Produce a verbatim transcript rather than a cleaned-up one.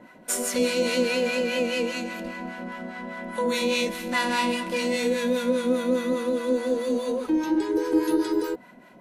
See, we thank you.